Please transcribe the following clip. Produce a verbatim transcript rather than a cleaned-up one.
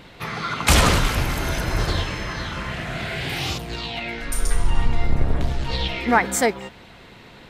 Right, so